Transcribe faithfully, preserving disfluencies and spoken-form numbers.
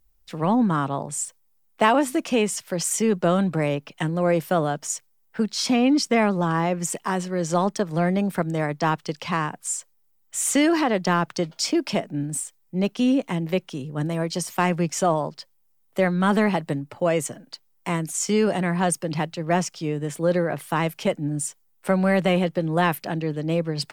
role models. That was the case for Sue Bonebrake and Lori Phillips, who changed their lives as a result of learning from their adopted cats. Sue had adopted two kittens, Nikki and Vicky, when they were just five weeks old. Their mother had been poisoned, and Sue and her husband had to rescue this litter of five kittens from where they had been left under the neighbor's